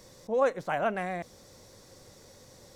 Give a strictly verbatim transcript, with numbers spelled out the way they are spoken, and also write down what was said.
โอ้ยใส่ละแน่